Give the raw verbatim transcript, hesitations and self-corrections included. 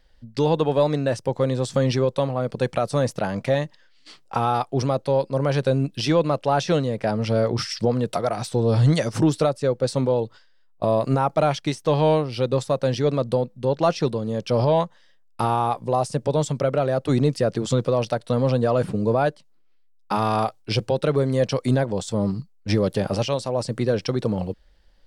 dlhodobo veľmi nespokojný so svojím životom, hlavne po tej pracovnej stránke. A už ma to, normálne, že ten život ma tlačil niekam, že už vo mne tak rástol hnev, frustrácia, úplne som bol uh, na prášky z toho, že doslova ten život ma do, dotlačil do niečoho a vlastne potom som prebral ja tú iniciatívu, som si povedal, že takto nemôžem ďalej fungovať a že potrebujem niečo inak vo svojom živote. A začal som sa vlastne pýtať, že čo by to mohlo.